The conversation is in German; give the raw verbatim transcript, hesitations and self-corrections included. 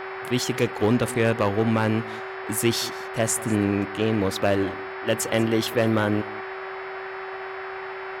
wichtiger Grund dafür, warum man sich testen gehen muss, weil letztendlich, wenn man